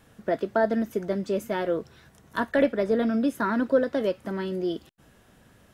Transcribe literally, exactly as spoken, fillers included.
ప్రతిపాదనను సిద్ధం చేశారు. అక్కడి ప్రజల నుండి సానుకూలత వ్యక్తమైంది.